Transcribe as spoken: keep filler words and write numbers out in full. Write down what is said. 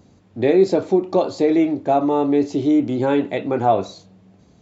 there is a food court selling Kamameshi behind Edmond's house